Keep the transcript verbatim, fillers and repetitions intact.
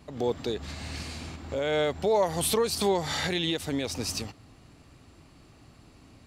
Работы по устройству рельефа местности.